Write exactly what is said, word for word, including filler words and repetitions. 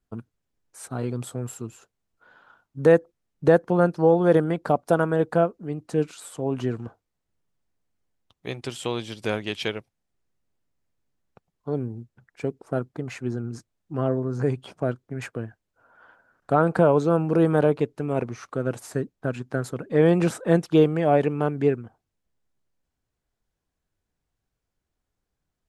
Saygım sonsuz. Dead, Deadpool and Wolverine mi? Kaptan Amerika Winter Soldier mı? Winter Soldier der geçerim. Oğlum çok farklıymış bizim Marvel zevki farklıymış baya. Kanka o zaman burayı merak ettim harbi şu kadar se- tercihten sonra. Avengers Endgame mi Iron Man bir mi?